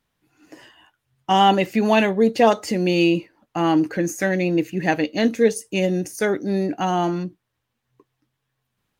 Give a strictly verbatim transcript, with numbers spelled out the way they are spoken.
Um, if you want to reach out to me um, concerning if you have an interest in certain um,